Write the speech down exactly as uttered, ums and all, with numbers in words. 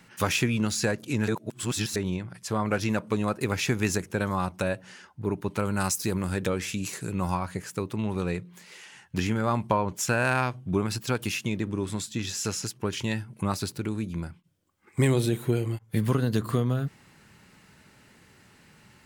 vaše výnosy, ať i neuslyšení, ať se vám daří naplňovat i vaše vize, které máte, oboru potravinářství a mnohé dalších nohách, jak jste o tom mluvili. Držíme vám palce a budeme se třeba těšit někdy v budoucnosti, že se zase společně u nás ve studiu vidíme. My moc děkujeme. Výborně děkujeme.